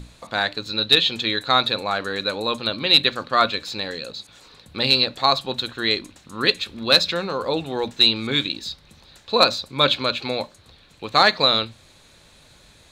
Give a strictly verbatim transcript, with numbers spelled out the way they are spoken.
Pack is an addition to your content library that will open up many different project scenarios, making it possible to create rich Western or Old World themed movies, plus much, much more. With iClone,